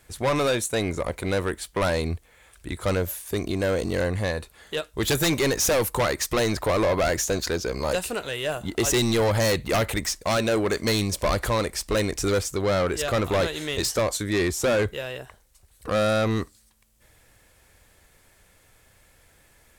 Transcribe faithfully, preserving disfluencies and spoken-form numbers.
It's one of those things that I can never explain, but you kind of think you know it in your own head. Yep. Which I think in itself quite explains quite a lot about existentialism. Like, definitely, yeah. It's I, in your head. I could, ex- I know what it means, but I can't explain it to the rest of the world. It's yeah, kind of I like it starts with you. So. Yeah, yeah. Um.